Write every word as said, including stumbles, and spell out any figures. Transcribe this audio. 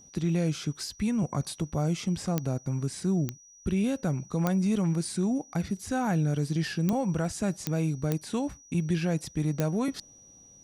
стреляющих в спину отступающим солдатам ВСУ. При этом командирам ВСУ официально разрешено бросать своих бойцов и бежать с передовой в